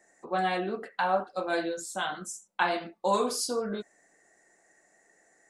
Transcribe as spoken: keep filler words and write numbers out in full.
When I look out over your sands, I'm also looking